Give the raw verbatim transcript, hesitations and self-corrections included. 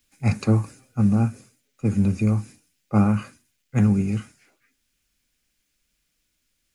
Eto, yma, ddefnyddio bach yn wir.